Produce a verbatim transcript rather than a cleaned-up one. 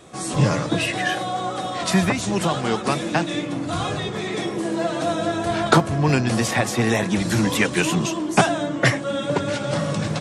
Ya Rabbi şükür. Sizde hiç mi utanma yok lan? He? Kapımın önünde serseriler gibi gürültü yapıyorsunuz. Ha?